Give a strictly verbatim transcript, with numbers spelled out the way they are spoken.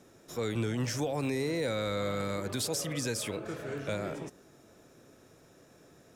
Une, une journée euh, de sensibilisation. Euh,